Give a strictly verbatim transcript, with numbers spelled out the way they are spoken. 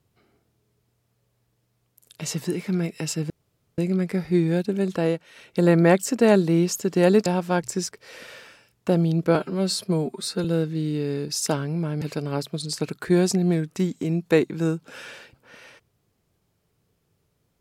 Altså, jeg ved ikke, om man, altså, jeg ved ikke, om man kan høre det, vel? Der jeg, jeg lagde mærke til, da jeg læste. Det er lidt, jeg har faktisk, da mine børn var små, så lavede vi øh, sange, mig med Halvdan Rasmussen, så der kører sådan en melodi inde bagved.